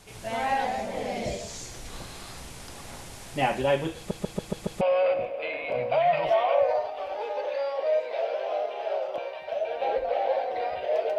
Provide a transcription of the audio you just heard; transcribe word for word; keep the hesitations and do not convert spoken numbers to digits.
Breakfast. Now, did I put...